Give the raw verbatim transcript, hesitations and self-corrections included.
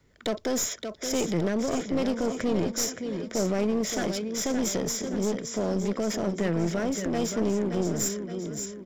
Doctors say the number of medical clinics providing such services would fall because of the revised licensing rules.